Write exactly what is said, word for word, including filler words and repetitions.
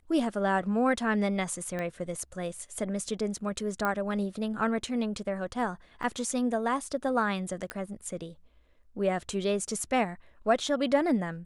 "We have allowed more time than necessary for this place," said Mister Dinsmore to his daughter one evening on returning to their hotel, after seeing the last of the lions of the Crescent City. "We have two days to spare. What shall be done in them?"